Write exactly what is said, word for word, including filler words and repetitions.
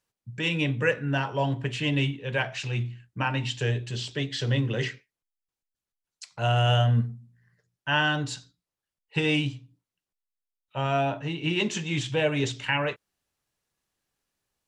being in Britain that long, Pacini had actually managed to, to speak some English. Um, and he, uh, he, he introduced various characters.